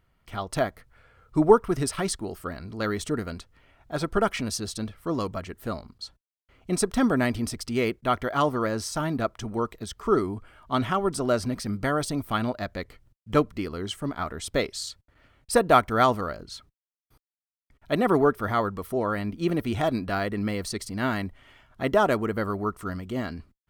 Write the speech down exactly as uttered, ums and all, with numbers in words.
Caltech, who worked with his high school friend, Larry Sturtevant, as a production assistant for low-budget films. In September nineteen sixty-eight, Doctor Alvarez signed up to work as crew on Howard Zalesnik's embarrassing final epic, Dope Dealers from Outer Space. Said Doctor Alvarez, "I'd never worked for Howard before, and even if he hadn't died in May of sixty-nine, I doubt I would have ever worked for him again.